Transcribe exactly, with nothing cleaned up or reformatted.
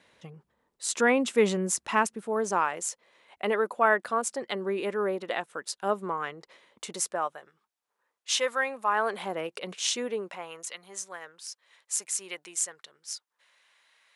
Strange visions passed before his eyes, and it required constant and reiterated efforts of mind to dispel them. Shivering, violent headache, and shooting pains in his limbs succeeded these symptoms.